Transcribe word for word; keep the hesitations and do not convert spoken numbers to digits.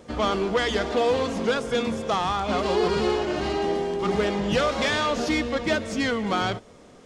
Fun, wear your clothes, dress in style. But when your gal, she forgets you, my